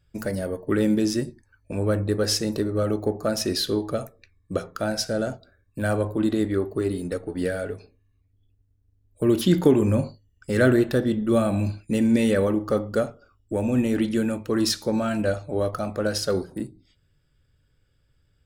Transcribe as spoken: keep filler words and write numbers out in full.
nkanya abakulembeze omubadde ba ssentebe ba local council esooka, bakkansala n'abakulira ebyokwerinda ku byalo. Olukiiko luno era lwetabiddwamu ne Mmeeya wa Lukagga wamu ne Regional Police Commander owa Kampala South